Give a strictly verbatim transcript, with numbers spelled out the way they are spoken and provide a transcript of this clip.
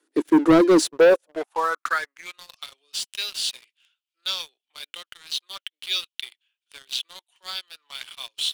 If you drag us both before a tribunal, I will still say, no, my daughter is not guilty. There is no crime in my house.